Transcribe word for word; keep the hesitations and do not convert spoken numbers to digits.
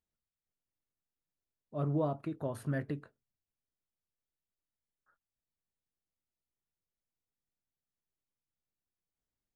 और वो आपके कॉस्मेटिक।